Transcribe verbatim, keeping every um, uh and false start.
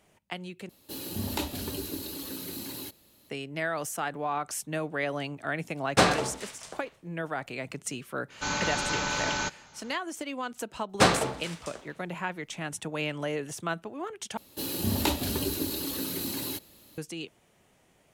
and you can the narrow sidewalks, no railing or anything like that. It's, it's quite nerve-wracking, I could see, for pedestrians there. So now the city wants the public's input. You're going to have your chance to weigh in later this month, but we wanted to talk. Was the